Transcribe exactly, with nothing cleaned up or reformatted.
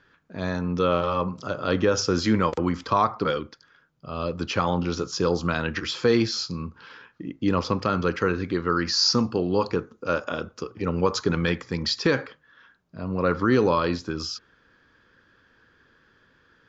And um, I, I guess, as you know, we've talked about uh, the challenges that sales managers face. And, you know, sometimes I try to take a very simple look at, at, at you know, what's going to make things tick. And what I've realized is